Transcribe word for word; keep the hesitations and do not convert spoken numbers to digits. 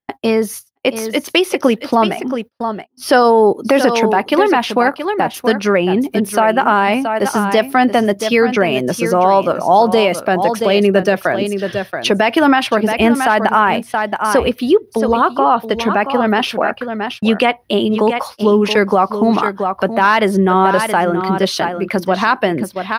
is it's is, it's basically it's, plumbing. It's basically plumbing. So there's so a trabecular there's meshwork. A trabecular that's meshwork. The drain that's inside the, drain the eye. Inside this the is different than the tear drain. This is all the all day I spent explaining the difference. Trabecular meshwork is inside the eye. So if you block off the trabecular meshwork, you get angle closure glaucoma. But that is not a silent condition because what happens